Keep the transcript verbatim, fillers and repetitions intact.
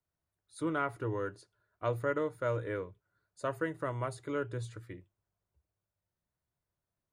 Soon afterwards, Alfredo fell ill, suffering from muscular dystrophy.